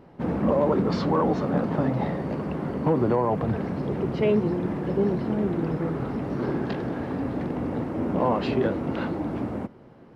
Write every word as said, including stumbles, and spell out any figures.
Oh, look at the swirls in that thing. Oh, the door opened. It changes at any time. Oh, shit.